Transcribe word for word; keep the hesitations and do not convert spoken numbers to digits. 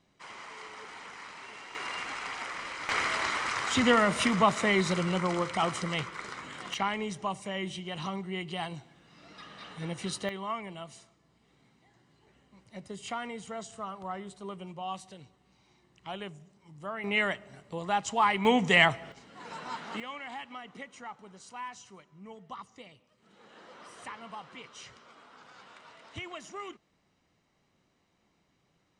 See, there are a few buffets that have never worked out for me. Chinese buffets, you get hungry again. And if you stay long enough, at this Chinese restaurant where I used to live in Boston, I live very near it. Well, that's why I moved there. The owner had my picture up with a slash through it. No buffet. Son of a bitch. He was rude.